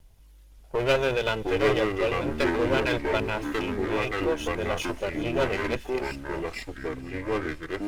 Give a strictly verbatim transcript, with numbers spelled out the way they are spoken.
Juega de delantero y actualmente juega en el Panathinaikos de la Superliga de Grecia.